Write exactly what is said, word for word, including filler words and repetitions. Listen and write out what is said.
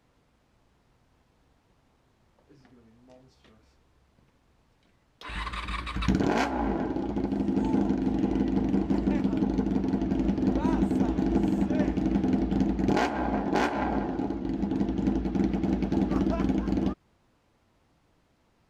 This is going to be monstrous.